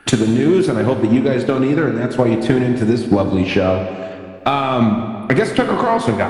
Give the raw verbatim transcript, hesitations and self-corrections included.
to the news, and I hope that you guys don't either, and that's why you tune into this lovely show. Um, I guess Tucker Carlson got